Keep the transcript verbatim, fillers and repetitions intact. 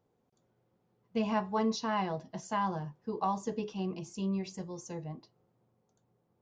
They have one child, Asala, who also became a senior civil servant.